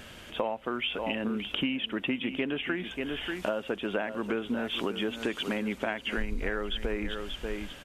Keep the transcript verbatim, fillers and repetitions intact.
offers in key strategic industries uh, such as agribusiness, logistics, manufacturing, aerospace,